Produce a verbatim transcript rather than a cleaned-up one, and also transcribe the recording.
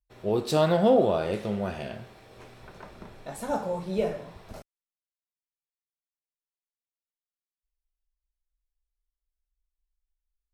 お茶の方がええと思えへん？朝はコーヒーやろ。